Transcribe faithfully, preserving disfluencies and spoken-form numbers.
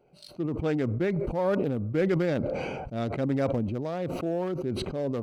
So they're playing a big part in a big event uh, coming up on July fourth. It's called the